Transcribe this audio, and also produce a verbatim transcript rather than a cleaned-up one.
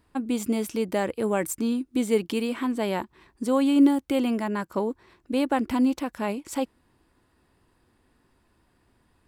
business leader एवार्ड्सनि बिजिरगिरि हानजाया जयैनो तेलेंगानाखौ बे बान्थानि थाखाय सायख